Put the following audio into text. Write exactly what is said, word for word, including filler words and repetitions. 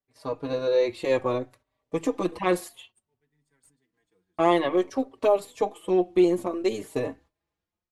Sohbet ederek şey yaparak. Böyle çok böyle ters, Sohbetin içerisine çekmeye çalışıyorsun. aynen böyle çok ters çok soğuk bir insan değilse